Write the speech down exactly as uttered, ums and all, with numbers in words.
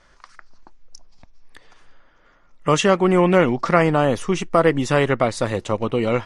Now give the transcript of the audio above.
러시아군이 오늘 우크라이나에 수십 발의 미사일을 발사해 적어도